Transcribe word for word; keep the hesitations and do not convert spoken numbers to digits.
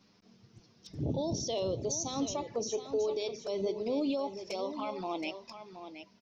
Also, the soundtrack was recorded by the New York Philharmonic.